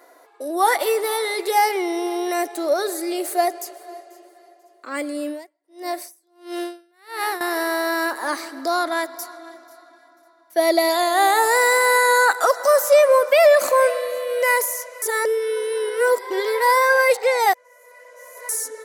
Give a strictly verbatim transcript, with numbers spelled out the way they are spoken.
وإذا الجنة أزلفت علمت نفس ما أحضرت فلا أقسم بالخنس